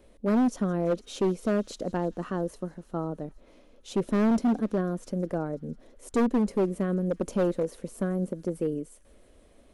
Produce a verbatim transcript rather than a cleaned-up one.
When tired, she searched about the house for her father. She found him at last in the garden, stooping to examine the potatoes for signs of disease.